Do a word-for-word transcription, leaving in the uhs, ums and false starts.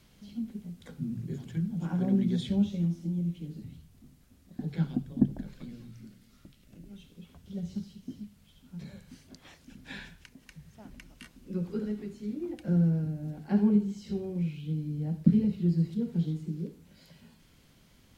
Si, peut-être. Éventuellement, c'est pas une obligation. J'ai enseigné la philosophie. Aucun rapport, donc, a priori. De la science-fiction. Donc, Audrey Petit, euh, avant l'édition, j'ai appris la philosophie, enfin j'ai essayé.